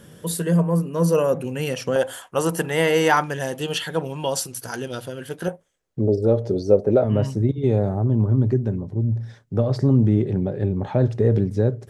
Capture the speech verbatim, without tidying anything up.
بص ليها نظ- نظرة دونية شوية، نظرة ان هي ايه يا عم، دي مش حاجة مهمة اصلا تتعلمها، فاهم الفكرة؟ بالظبط بالظبط. لا بس مم. دي عامل مهم جدا المفروض. ده اصلا بالمرحله الابتدائيه بالذات